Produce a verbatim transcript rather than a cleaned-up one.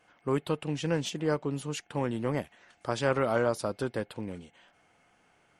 로이터 통신은 시리아군 소식통을 인용해 바샤르 알 아사드 대통령이